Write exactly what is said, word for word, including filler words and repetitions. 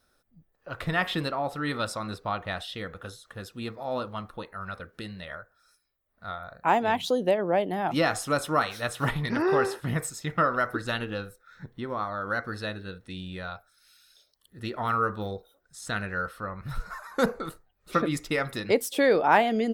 a connection that all three of us on this podcast share because because we have all at one point or another been there. Uh, I'm and, actually there right now. Yes, that's right. That's right. And of course, Francis, you are a representative. You are a representative, the uh, the honorable senator from from East Hampton. It's true. I am in